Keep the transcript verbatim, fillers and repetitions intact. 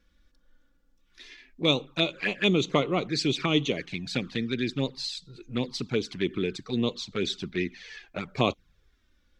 Well, uh, Emma's quite right. This was hijacking something that is not not supposed to be political, not supposed to be uh, part